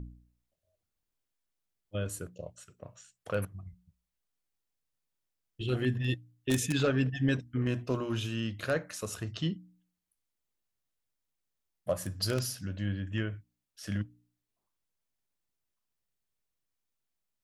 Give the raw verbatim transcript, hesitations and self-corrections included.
Ouais, c'est tard, c'est tard. C'est très bien. J'avais dit, et si j'avais dit myth- mythologie grecque, ça serait qui? Bah, c'est Zeus, le dieu des dieux. C'est lui.